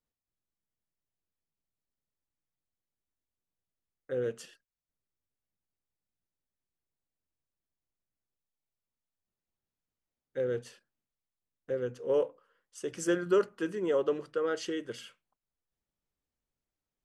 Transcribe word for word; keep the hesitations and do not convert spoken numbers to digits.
Evet. Evet. Evet. O sekiz elli dört dedin ya, o da muhtemel şeydir.